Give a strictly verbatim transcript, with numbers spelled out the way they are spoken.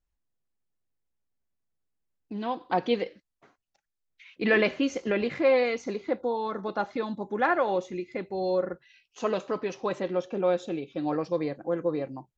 No, aquí de- ¿Y lo elegís, lo elige, se elige por votación popular o se elige por, son los propios jueces los que los eligen o los gobierno, o el gobierno?